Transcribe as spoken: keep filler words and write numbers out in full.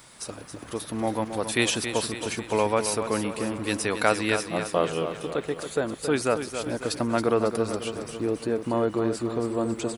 Po prostu mogą w łatwiejszy sposób coś upolować z sokolnikiem, więcej okazji jest. Na twarzy, to tak jak chcemy, coś za coś. Jakaś tam nagroda też zawsze. I od jak małego jest wychowywany przez